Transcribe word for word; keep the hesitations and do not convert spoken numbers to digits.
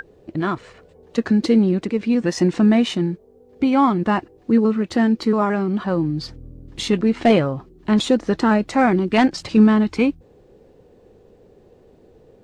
enough to continue to give you this information. Beyond that, we will return to our own homes. Should we fail, and should the tide turn against humanity,